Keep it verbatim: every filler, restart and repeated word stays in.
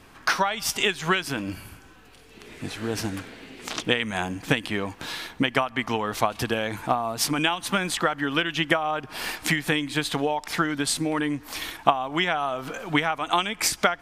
Christ is risen. Is risen. Amen. Thank you. May God be glorified today. Uh, some announcements. Grab your liturgy guide. A few things just to walk through this morning. Uh, we have we have an unexpected